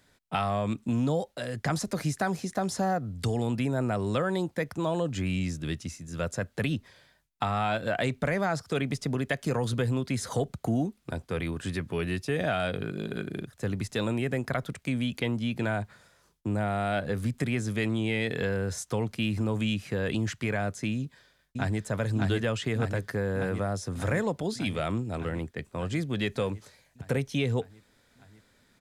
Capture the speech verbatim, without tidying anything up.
Um, no, kam sa to chystám? Chystám sa do Londýna na Learning Technologies dvetisícdvadsaťtri. A aj pre vás, ktorí by ste boli takí rozbehnutí z Chopku, na ktorý určite pôjdete a chceli by ste len jeden kratučký víkendík na, na vytriezvenie stolkých nových inšpirácií a hneď sa vrhnúť do ďalšieho, hneď, tak hneď, vás vrelo pozývam hneď, na Learning Technologies. Bude to tretieho